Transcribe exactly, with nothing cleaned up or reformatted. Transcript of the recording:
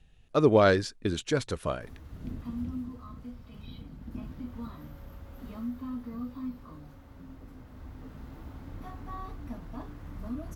Otherwise, it is justified.